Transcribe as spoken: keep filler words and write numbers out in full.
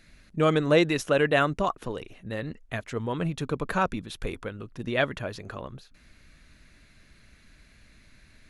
Norman laid this letter down thoughtfully. Then, after a moment, he took up a copy of his paper and looked through the advertising columns.